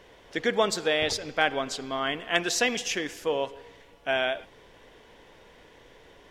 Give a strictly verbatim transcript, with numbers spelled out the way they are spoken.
The good ones are theirs and the bad ones are mine. And the same is true for uh,